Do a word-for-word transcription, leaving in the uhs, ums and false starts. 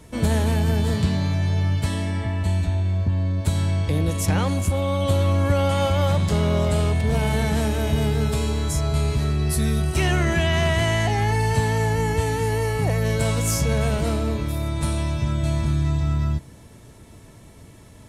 In a town full of rubber plants to get rid of itself.